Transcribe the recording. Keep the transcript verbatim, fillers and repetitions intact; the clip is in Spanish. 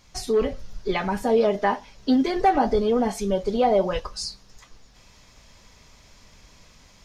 sur, la más abierta, intenta mantener una simetría de huecos.